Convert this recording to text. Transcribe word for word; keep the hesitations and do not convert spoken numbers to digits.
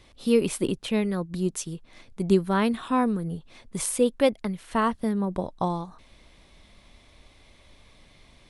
Here is the eternal beauty, the divine harmony, the sacred and unfathomable awe.